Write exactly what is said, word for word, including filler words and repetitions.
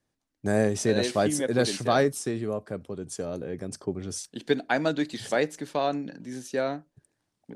Ne, ich sehe in der Äh, viel Schweiz mehr in der Potenzial. Schweiz sehe ich überhaupt kein Potenzial, ey, ganz komisches Ich bin einmal durch die Schweiz gefahren dieses Jahr